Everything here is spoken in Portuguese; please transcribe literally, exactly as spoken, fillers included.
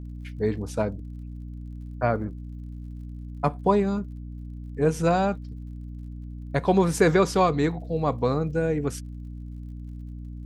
mesmo, sabe? Sabe? Apoiando. Exato. É como você vê o seu amigo com uma banda e você